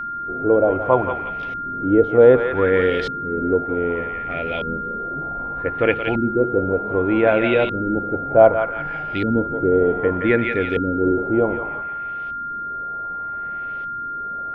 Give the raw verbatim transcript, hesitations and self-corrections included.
flora y fauna. Y eso es pues eh, lo que a los gestores públicos en nuestro día a día tenemos que estar, digamos que pendientes de la evolución